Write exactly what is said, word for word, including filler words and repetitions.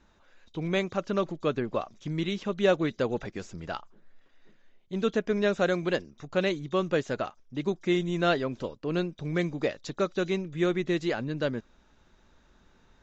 동맹 파트너 국가들과 긴밀히 협의하고 있다고 밝혔습니다. 인도태평양 사령부는 북한의 이번 발사가 미국 개인이나 영토 또는 동맹국에 즉각적인 위협이 되지 않는다면